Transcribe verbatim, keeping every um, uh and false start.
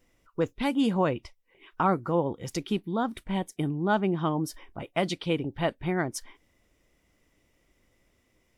With Peggy Hoyt, our goal is to keep loved pets in loving homes by educating pet parents